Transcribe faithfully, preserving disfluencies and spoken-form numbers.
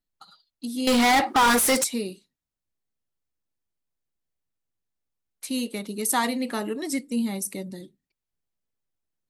ये है पांच से छह। ठीक है ठीक है, सारी निकालो ना जितनी है इसके अंदर।